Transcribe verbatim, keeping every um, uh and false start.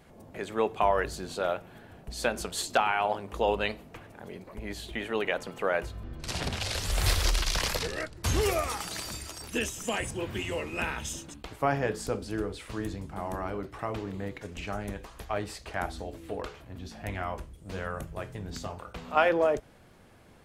His real power is his uh, sense of style and clothing. I mean, he's, he's really got some threads. This fight will be your last. If I had Sub-Zero's freezing power, I would probably make a giant ice castle fort and just hang out there like in the summer. I like